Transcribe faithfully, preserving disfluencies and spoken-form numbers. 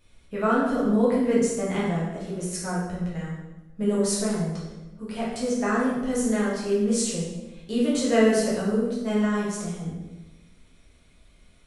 Ivan felt more convinced than ever that he was Scarlet Pimpernel, Minor's friend, who kept his valiant personality a mystery even to those who owed their lives to him.